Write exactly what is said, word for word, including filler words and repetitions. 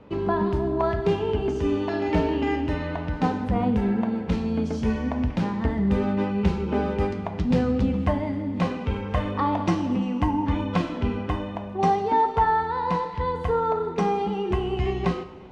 把我的心放在你的心坎里，有一份爱的礼物，我要把它送给你。